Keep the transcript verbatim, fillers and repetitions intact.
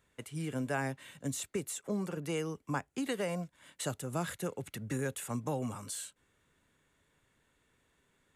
Hier en daar een spits onderdeel, maar iedereen zat te wachten op de beurt van Bomans.